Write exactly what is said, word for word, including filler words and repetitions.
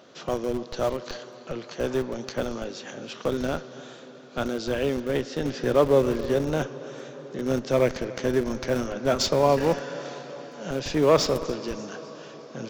فضل ترك الكذب وإن كان مازحا. مش قلنا أنا زعيم بيت في ربض الجنة لمن ترك الكذب وإن كان مازحا. لا، صوابه في وسط الجنة، يعني